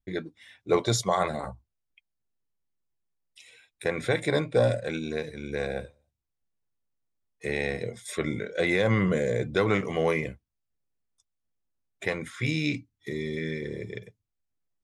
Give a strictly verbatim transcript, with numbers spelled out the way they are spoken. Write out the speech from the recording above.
جدا، لو تسمع عنها. كان فاكر انت ال ال آه، في الايام الدوله الامويه كان في آه،